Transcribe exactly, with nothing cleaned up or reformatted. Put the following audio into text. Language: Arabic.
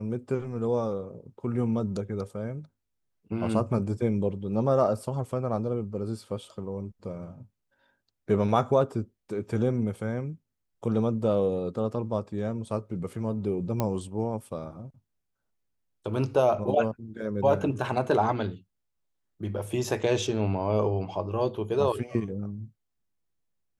الميد ترم اللي هو كل يوم مادة كده فاهم، او ساعات امم. مادتين برضو. انما لا الصراحة الفاينل عندنا بيبقى لذيذ فشخ، اللي هو انت بيبقى معاك وقت ت- تلم فاهم. كل مادة تلات أربع أيام، وساعات بيبقى في مادة قدامها أسبوع، فالموضوع طب انت وقت جامد وقت يعني. امتحانات العملي بيبقى فيه سكاشن وموا- ومحاضرات وكده اه ولا؟ في